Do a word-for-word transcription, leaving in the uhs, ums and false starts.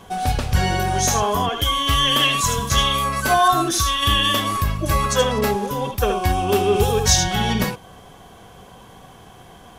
杀一次金风行，无争无得其